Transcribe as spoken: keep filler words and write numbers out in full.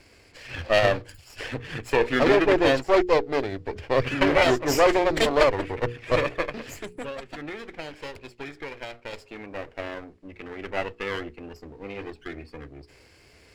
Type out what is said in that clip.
Um, so if you're I new to defense, quite that many, but you're, you're right on the letter. So if you're new to the concept, just please go to half past human dot com. You can read about it there. You can listen to any of those previous interviews.